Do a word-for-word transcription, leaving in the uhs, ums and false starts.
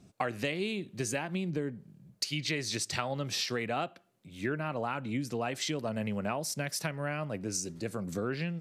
Are they, does that mean they're, T J's just telling them straight up, you're not allowed to use the life shield on anyone else next time around? Like, this is a different version